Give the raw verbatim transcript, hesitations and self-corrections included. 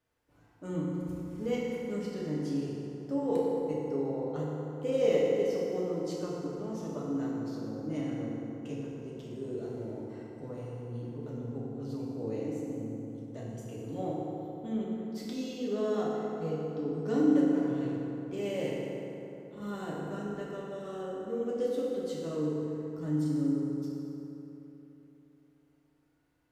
うん。で、の人たちと、えっと、会って、で、そこの近くのサバンナの、そのね、あの、見学できる、あの、公園に、あの、ご保存公園、うん、行ったんですけども、うん、次は、えっと、ウガンダから入って、はい、ウガンダ側のまたちょっと違う感じの